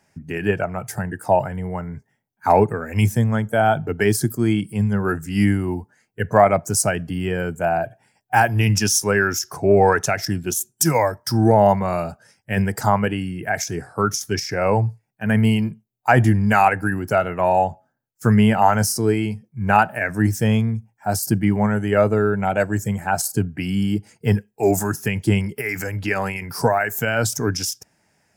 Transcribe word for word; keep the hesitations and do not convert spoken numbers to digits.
did it. I'm not trying to call anyone out or anything like that. But basically in the review, it brought up this idea that at Ninja Slayer's core, it's actually this dark drama and the comedy actually hurts the show. And I mean, I do not agree with that at all. For me, honestly, not everything has to be one or the other. Not everything has to be an overthinking Evangelion cry fest or just